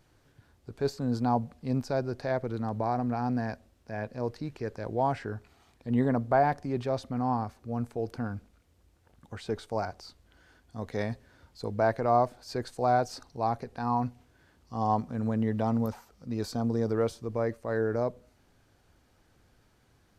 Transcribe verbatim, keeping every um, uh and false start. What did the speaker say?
The piston is now inside the tappet, is now bottomed on that, that L T kit, that washer, and you're going to back the adjustment off one full turn, or six flats. Okay, so back it off, six flats, lock it down, um, and when you're done with the assembly of the rest of the bike, fire it up.